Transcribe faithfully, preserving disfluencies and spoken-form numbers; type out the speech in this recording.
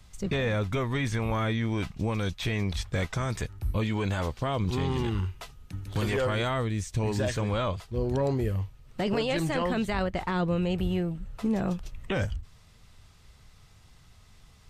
Yeah, a good reason why you would want to change that content, or you wouldn't have a problem changing mm. it when your priorities totally exactly. somewhere else. Little Romeo. Like when or your Jim son Jones? comes out with the album, maybe you, you know. Yeah.